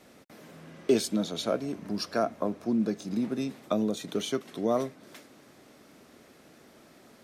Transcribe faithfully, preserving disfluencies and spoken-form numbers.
És necessari buscar el punt d'equilibri en la situació actual